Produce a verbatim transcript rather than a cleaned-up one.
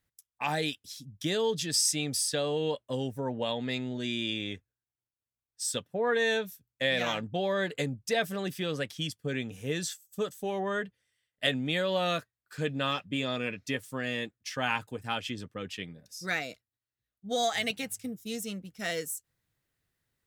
I Gil just seems so overwhelmingly supportive and yeah. on board, and definitely feels like he's putting his foot forward, and Mirla could not be on a different track with how she's approaching this. Right. Well, and it gets confusing because